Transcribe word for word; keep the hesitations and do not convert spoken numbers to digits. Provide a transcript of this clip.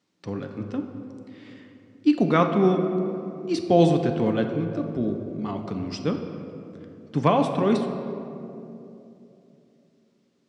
тоалетната. И когато използвате тоалетната по малка нужда, това устройство